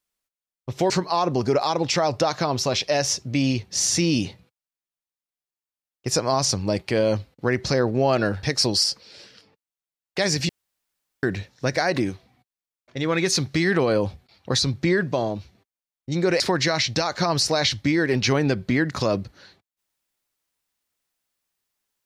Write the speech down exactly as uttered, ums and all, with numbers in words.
Before from Audible, go to audibletrial.com slash SBC. Get something awesome like uh, Ready Player One or Pixels. Guys, if you beard like I do, and you want to get some beard oil or some beard balm, you can go to x four josh dot com slash beard and join the beard club.